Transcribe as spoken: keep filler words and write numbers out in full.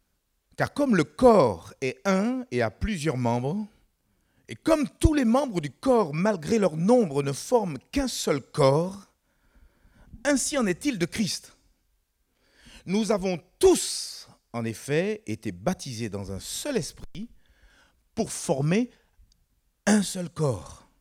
Car comme le corps est un et a plusieurs membres, et comme tous les membres du corps, malgré leur nombre, ne forment qu'un seul corps, ainsi en est-il de Christ. Nous avons tous, en effet, été baptisés dans un seul esprit pour former un seul corps.